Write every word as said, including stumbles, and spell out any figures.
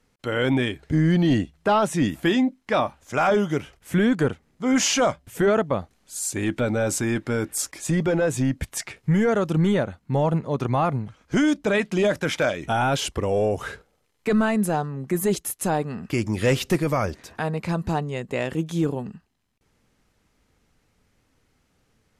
Böhni. Bühne. Dasi. Finca. Flauger. Flüger. Wischen. Fürben. siebenundsiebzig. siebenundsiebzig. Mühr oder mir, morn oder marn. Heute redet Liechtenstein. Eine Sprache. Gemeinsam Gesicht zeigen. Gegen rechte Gewalt. Eine Kampagne der Regierung.